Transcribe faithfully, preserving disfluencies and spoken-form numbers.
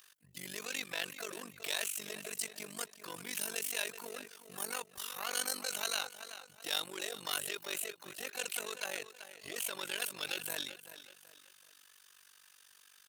Delivery man कडून gas सिलेंडरची किंमत कमी झाल्याचे ऐकून मला फार आनंद झाला. त्यामुळे माझे पैसे कुठे खर्च होत आहेत हे समजण्यास मदत झाली.